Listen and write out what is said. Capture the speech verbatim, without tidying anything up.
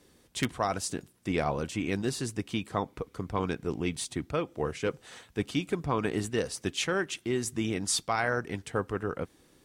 to Protestant theology, and this is the key comp- component that leads to Pope worship. The key component is this: the church is the inspired interpreter of